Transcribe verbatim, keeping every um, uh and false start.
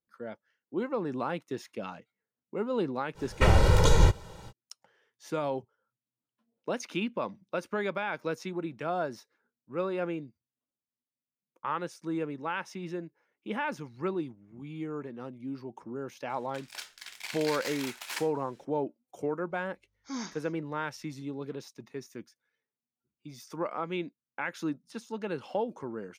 crap. We really like this guy. We really like this guy. So let's keep him. Let's bring him back. Let's see what he does. Really, I mean, honestly, I mean, last season, he has a really weird and unusual career stat line for a quote-unquote quarterback. Because, I mean, last season, you look at his statistics. He's, thro- I mean, actually, just look at his whole career.